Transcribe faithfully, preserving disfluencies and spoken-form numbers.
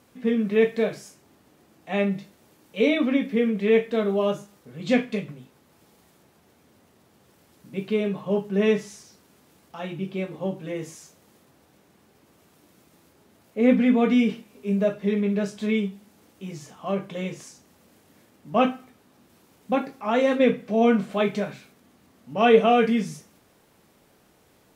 film directors, and every film director was rejected me. Became hopeless. I became hopeless. Everybody in the film industry is heartless. But, but I am a born fighter. My heart is